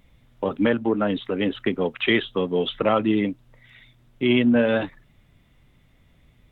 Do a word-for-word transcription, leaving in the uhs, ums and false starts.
od Melbourna in slovenskega občestva v Avstraliji. In